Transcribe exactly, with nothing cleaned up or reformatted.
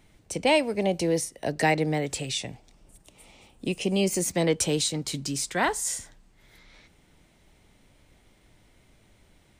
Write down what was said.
Today, we're going to do a guided meditation. You can use this meditation to de-stress,